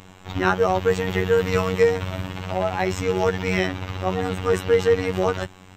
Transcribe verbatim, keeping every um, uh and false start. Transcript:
यहाँ पे operation theatre भी होंगे और आईसीयू वार्ड भी हैं, तो हमने उसको स्पेशली बहुत